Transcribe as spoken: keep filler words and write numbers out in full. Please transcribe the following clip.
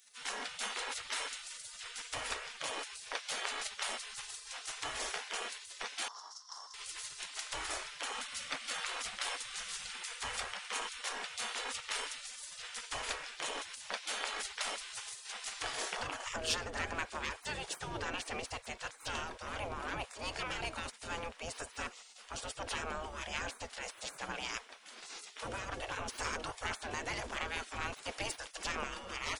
Želite da ga napovedate, već tu u današnjem istititača otvorimo nami knjigama ili gostovanju pisaca, pošto slučajama Luvarijašte Tresti Štavalije. U Beogradu i Novom Sadu prošle nedelje boravio holandski pisac Jamal Louverre